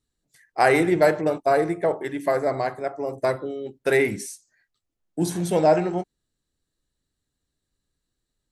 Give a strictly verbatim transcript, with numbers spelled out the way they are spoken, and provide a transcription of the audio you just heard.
Aí ele vai plantar, ele, cal- ele faz a máquina plantar com três. Os funcionários não vão.